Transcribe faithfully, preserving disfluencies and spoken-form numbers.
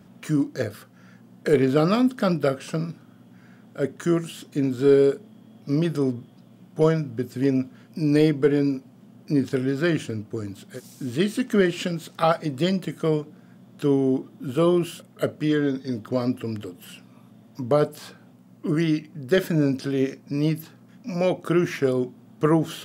Q F. A resonant conduction occurs in the middle point between neighboring neutralization points. These equations are identical to those appearing in quantum dots. But we definitely need more crucial proofs